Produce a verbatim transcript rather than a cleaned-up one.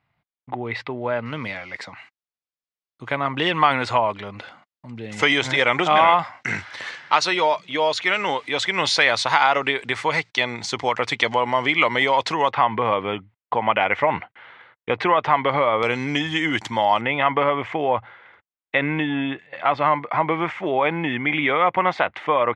gå i stå ännu mer liksom. Då kan han bli en Magnus Haglund. Om det är... För just Erandus ja. menar du? Alltså jag, jag, skulle nog, jag skulle nog säga så här, och det, det får Häcken-supportrar tycka vad man vill om, men jag tror att han behöver komma därifrån. Jag tror att han behöver en ny utmaning. Han behöver få en ny, alltså han, han behöver få en ny miljö på något sätt för att